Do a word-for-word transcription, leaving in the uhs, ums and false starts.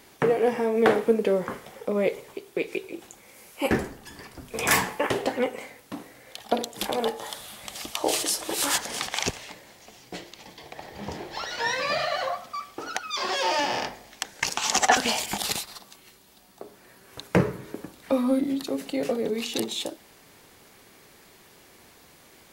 I don't know how I'm gonna open the door. Oh wait, wait, wait, wait. wait. Oh, darn it. Okay, I'm gonna hold this with my arm. Okay. Oh, you're so cute. Okay, we should shut.